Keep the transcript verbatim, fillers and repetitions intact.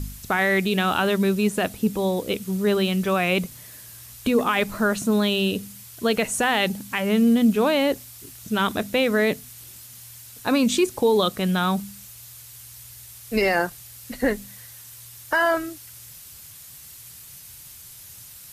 inspired, you know, other movies that people it really enjoyed. Do I personally, like I said, I didn't enjoy it. It's not my favorite. I mean, she's cool looking though. Yeah. um.